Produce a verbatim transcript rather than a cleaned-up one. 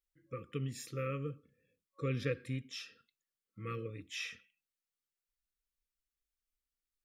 par Tomislav Koljatić Marović.